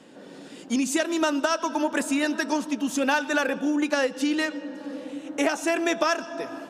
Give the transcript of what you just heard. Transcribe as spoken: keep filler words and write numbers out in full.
Iniciar mi mandato como presidente constitucional de la República de Chile es hacerme parte